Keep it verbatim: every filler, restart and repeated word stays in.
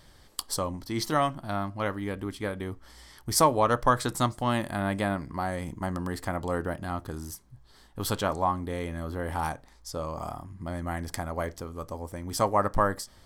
So to each their own. Um, whatever, you got to do what you got to do. We saw water parks at some point, and again, my, my memory is kind of blurred right now because it was such a long day and it was very hot. So um, my mind is kind of wiped about the whole thing. We saw water parks.